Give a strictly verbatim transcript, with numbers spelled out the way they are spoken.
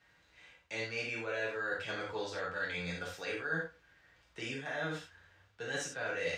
and maybe whatever chemicals are burning in the flavor that you have, but that's about it.